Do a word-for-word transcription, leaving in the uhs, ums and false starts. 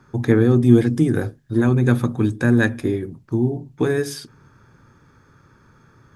o que veo divertida. Es la única facultad en la que tú puedes